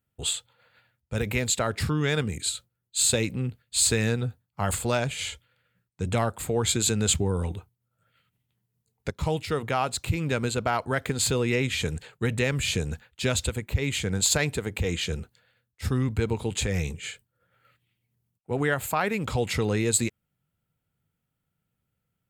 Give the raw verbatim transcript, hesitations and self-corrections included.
but against our true enemies, Satan, sin, our flesh, the dark forces in this world. The culture of God's kingdom is about reconciliation, redemption, justification, and sanctification, true biblical change. What we are fighting culturally is the